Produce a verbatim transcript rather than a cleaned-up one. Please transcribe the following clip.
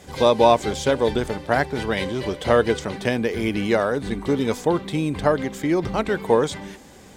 The club offers several different practice ranges with targets from ten to eighty yards, including a fourteen target field hunter course